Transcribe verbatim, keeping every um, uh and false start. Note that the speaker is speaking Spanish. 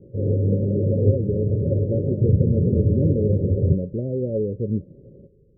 En la playa o hacer